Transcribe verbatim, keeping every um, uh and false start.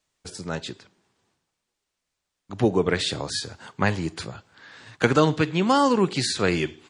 значит, к Богу обращался, молитва. Когда он поднимал руки свои,